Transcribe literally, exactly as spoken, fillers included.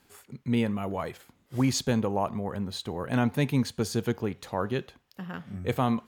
me and my wife, we spend a lot more in the store. And I'm thinking specifically Target. Uh-huh. Mm-hmm. If I'm